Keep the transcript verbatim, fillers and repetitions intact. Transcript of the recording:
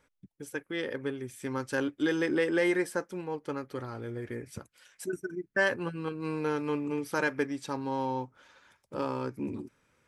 Questa qui è bellissima, cioè le- le- le- l'hai resa tu molto naturale, l'hai resa. Senza di te non, non- non- non sarebbe, diciamo, eh,